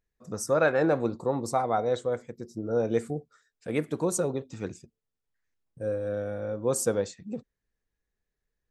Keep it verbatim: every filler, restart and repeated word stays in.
بس ورق العنب والكرنب صعب عليا شويه في حته ان انا الفه. فجبت كوسه وجبت فلفل. أه بص يا باشا،